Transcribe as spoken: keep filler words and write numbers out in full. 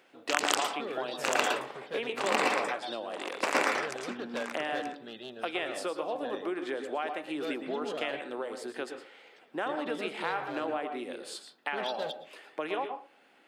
dumb talking points like Amy Klobuchar has no ideas. And again, so the whole thing with Buttigieg, why I think he is the worst candidate in the race is because not only does he have no ideas at all, but he also